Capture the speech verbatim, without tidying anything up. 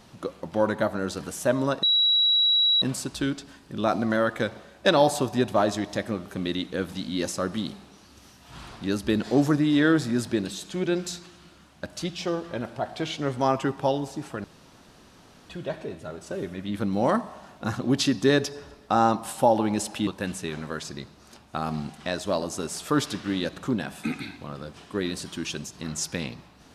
Board of Governors of the Semla Institute in Latin America, and also of the Advisory Technical Committee of the E S R B. He has been, over the years, he has been a student, a teacher, and a practitioner of monetary policy for two decades, I would say, maybe even more, uh, which he did um, following his P H D at Tensei University, um, as well as his first degree at C U N E F, one of the great institutions in Spain.